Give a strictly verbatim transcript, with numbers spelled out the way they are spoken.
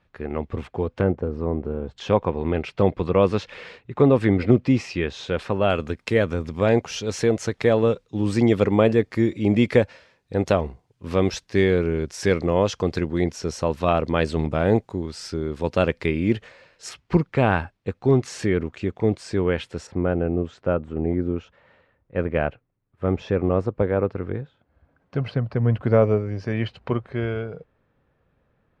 que não provocou tantas ondas de choque, ou pelo menos tão poderosas, e quando ouvimos notícias a falar de queda de bancos, acende-se aquela luzinha vermelha que indica, então, vamos ter de ser nós, contribuintes, a salvar mais um banco, se voltar a cair. Se por cá acontecer o que aconteceu esta semana nos Estados Unidos, Edgar, vamos ser nós a pagar outra vez? Temos sempre de ter muito cuidado a dizer isto, porque